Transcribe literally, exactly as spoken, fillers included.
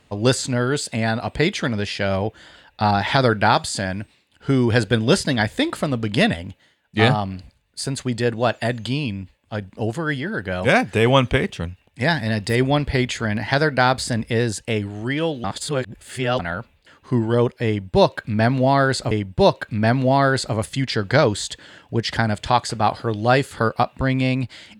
listeners and a patron of the show, uh, Heather Dobson, who has been listening, I think, from the beginning. Yeah. Um, since we did, what, Ed Gein uh, over a year ago. Yeah, day one patron. Yeah, and a day one patron. Heather Dobson is a real Fielner who wrote a book, memoirs of a book, memoirs of a future ghost, which kind of talks about her life, her upbringing,